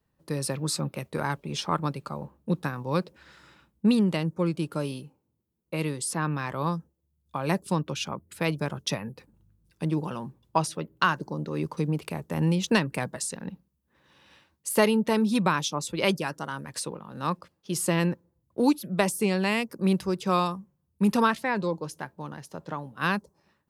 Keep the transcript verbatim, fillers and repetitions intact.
kétezer-huszonkettő. április harmadika után volt, minden politikai erő számára a legfontosabb fegyver a csend, a nyugalom. Az, hogy átgondoljuk, hogy mit kell tenni, és nem kell beszélni. Szerintem hibás az, hogy egyáltalán megszólalnak, hiszen úgy beszélnek, minthogyha, mintha már feldolgozták volna ezt a traumát,